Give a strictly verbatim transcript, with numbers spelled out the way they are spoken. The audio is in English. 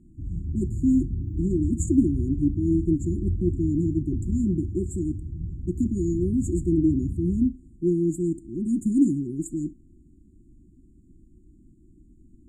Like, he, he likes to be around people, he can chat with people and have a good time, but it's like, a couple hours is going to be enough for him, whereas, like, I'll do ten hours, like,